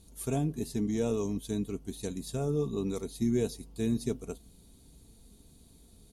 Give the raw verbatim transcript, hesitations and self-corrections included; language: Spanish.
Frank es enviado a un centro especializado donde recibe asistencia para